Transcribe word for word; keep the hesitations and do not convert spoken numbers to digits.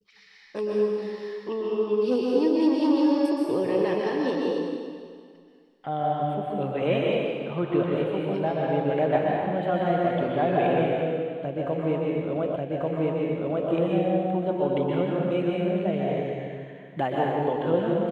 Ừm, ừm, hình như hình hình như Phúc ở Đà Nẵng hả nhỉ? À, Phúc ở Huế. Hồi trước thì Phúc vẫn đang ở việc ở Đà Nẵng, nhưng mà sau này phải chuyển ra Huế rồi. Tại vì công việc ở ngoài tại vì công việc ở ngoài kia nó thu nhập ổn định hơn, ok hơn, với lại đãi ngộ cũng tốt hơn á.